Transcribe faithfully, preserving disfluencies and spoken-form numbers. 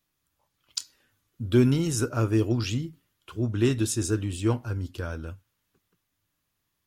Denise avait rougi, troublée de ces allusions amicales.